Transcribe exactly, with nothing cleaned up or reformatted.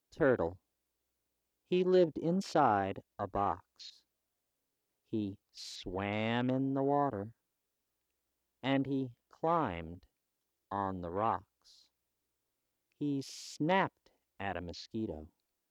Turtle. He lived inside a box. He swam in the water, and he climbed on the rocks. He snapped at a mosquito,